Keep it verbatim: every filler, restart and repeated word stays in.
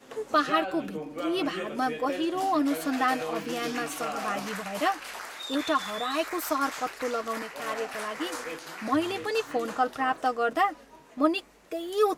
पाहाडको भित्री भागमा गहिरो अनुसन्धान अभियानमा सहभागी भएर एउटा हराएको सहर पत्तो लगाउने कार्यका लागि मैले पनि फोन कल प्राप्त गर्दा म निकै